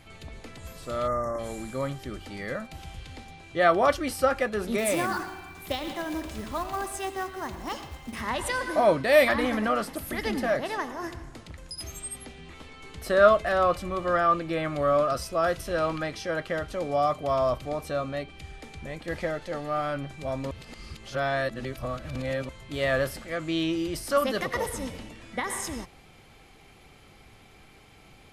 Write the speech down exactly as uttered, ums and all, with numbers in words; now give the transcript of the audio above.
So, we're going through here. Yeah, watch me suck at this game. Oh, dang, I didn't even notice the freaking text. Tilt L to move around the game world. A slide tilt, make sure the character walk, while a full tilt, make make your character run while moving. Yeah, that's gonna be so difficult.